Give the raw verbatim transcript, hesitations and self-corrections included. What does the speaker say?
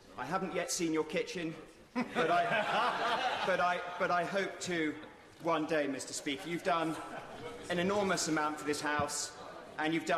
I haven't yet seen your kitchen, but I, but I, but I hope to one day, Mister Speaker. You've done an enormous amount for this House, and you've done